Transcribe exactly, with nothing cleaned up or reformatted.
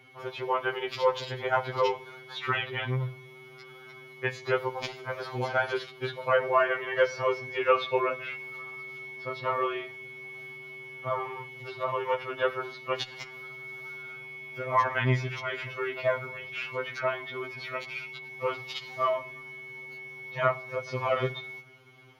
that you want everything sorted and you have to go straight in. It's difficult, and this whole hand is, is quite wide. I mean, I guess that was the adjustable wrench, so it's not really, um, there's not really much of a difference, but there are many situations where you can't reach what you're trying to with this wrench. But, um, yeah, that's about it.